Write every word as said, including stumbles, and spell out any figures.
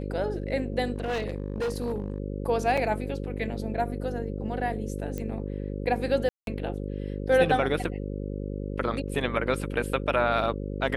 gráficos en, dentro de, de su cosa de gráficos, porque no son gráficos así como realistas, sino gráficos de Minecraft. Pero sin embargo, también... se... Perdón, sin embargo se presta para